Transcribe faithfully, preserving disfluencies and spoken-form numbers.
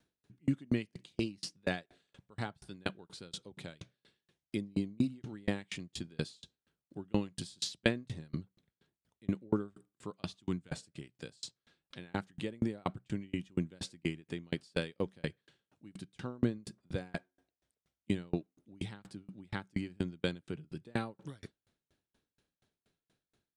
you could make the case that perhaps the network says, okay, in the immediate reaction to this, we're going to suspend him in order for us to investigate this. And after getting the opportunity to investigate it, they might say, okay, we've determined that, you know, we have to we have to give him the benefit of the doubt. Right.